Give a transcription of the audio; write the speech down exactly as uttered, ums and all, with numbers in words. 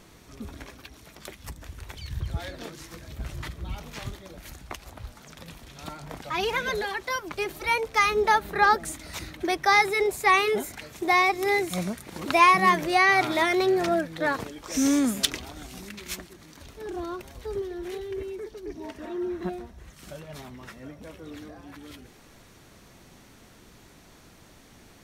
I have a lot of different kind of rocks because in science there is there are, we are learning about rocks. Hmm.